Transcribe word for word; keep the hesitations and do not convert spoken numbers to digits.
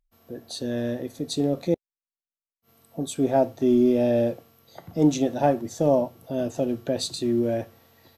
but uh, it fits in okay. Once we had the uh, engine at the height we thought, I uh, thought it best to uh,